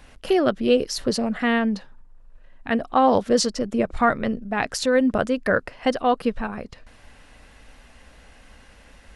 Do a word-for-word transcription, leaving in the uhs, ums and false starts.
Caleb Yates was on hand, and all visited the apartment Baxter and Buddy Girk had occupied.